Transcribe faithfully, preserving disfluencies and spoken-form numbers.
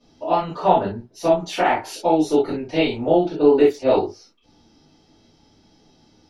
Uncommon, some tracks also contain multiple lift hills.